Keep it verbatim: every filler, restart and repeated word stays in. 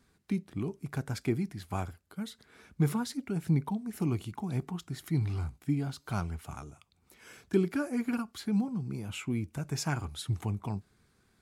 Τίτλο «Η κατασκευή της βάρκας» με βάση το εθνικό μυθολογικό έπος της Φινλανδίας Κάλεφάλα. Τελικά έγραψε μόνο μία σουίτα τεσσάρων συμφωνικών